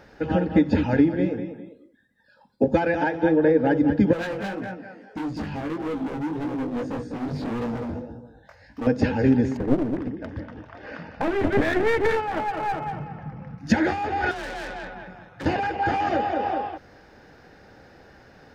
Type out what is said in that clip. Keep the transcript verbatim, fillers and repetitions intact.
खड़ के झाड़ी में ओकारे आज तो बड़े राजनीति बनाएगा इस झाड़ी में लोगों ने जैसे सांस सो रहा था वह झाड़ी ने सो अभी बेबी का जगह